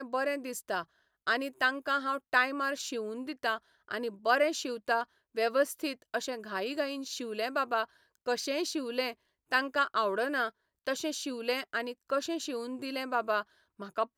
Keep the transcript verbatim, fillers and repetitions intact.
बरें दिसता आनी तांकां हांव टायमार शिंवून दितां आनी बरें शिंवतां वेवस्थीत अशें घाई घाईन शिंवलें बाबा कशेंय शिंवलें तांकां आवडना तशें शिंवलें आनी कशें शिंवून दिलें बाबा म्हाका